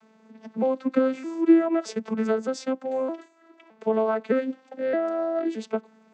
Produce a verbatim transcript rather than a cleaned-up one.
Bon, en tout cas, je voulais remercier tous les Alsaciens pour, pour leur accueil. Et euh, j'espère que